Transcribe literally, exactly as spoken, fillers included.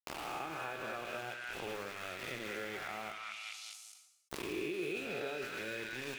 Uh, I'm hyped about that for uh, any rate. Uh, he, he does good. He,